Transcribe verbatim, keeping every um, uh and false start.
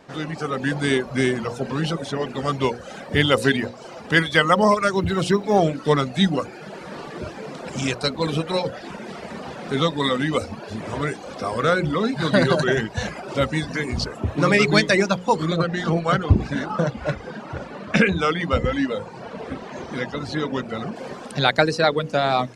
punto de vista también de, de los compromisos que se van tomando en la feria. Pero charlamos ahora a continuación con, con Antigua. Y están con nosotros, perdón, con la Oliva. Hombre, hasta ahora es lógico que yo me, también te, no me di cuenta, yo tampoco. Uno también es humano. ¿Sí? La Oliva, la Oliva. El alcalde se dio cuenta, ¿no? El alcalde se da cuenta